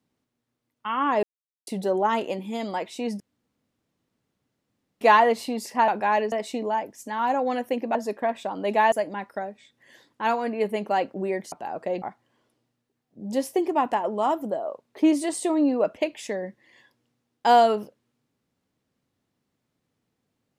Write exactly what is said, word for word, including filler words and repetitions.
I to delight in him like she's the guy that she's had guy that she likes. Now I don't want to think about as a crush on. The guy's like my crush. I don't want you to think like weird stuff about, okay? Just think about that love though. He's just showing you a picture of